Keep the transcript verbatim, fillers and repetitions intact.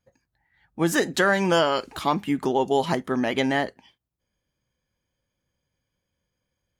Was it during the CompuGlobal Hyper Meganet?